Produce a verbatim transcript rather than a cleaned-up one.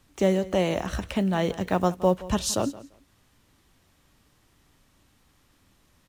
diau o de a chacennau a gafodd bob person.